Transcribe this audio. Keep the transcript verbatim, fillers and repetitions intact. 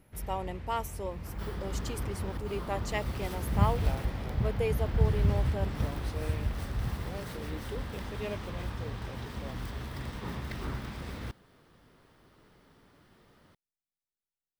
stavnem pasu, sčistili smo tudi ta čep, ki je nastal v tej zapori noter.